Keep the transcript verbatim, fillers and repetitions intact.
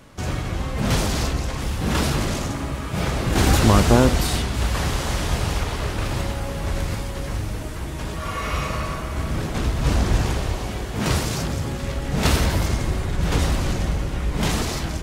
My bad.